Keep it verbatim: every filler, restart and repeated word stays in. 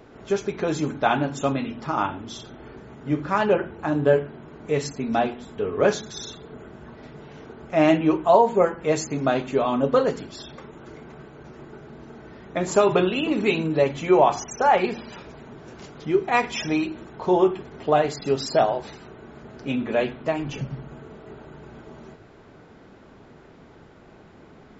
just because you've done it so many times, you kind of underestimate the risks and you overestimate your own abilities. And so believing that you are safe, you actually could place yourself in great danger.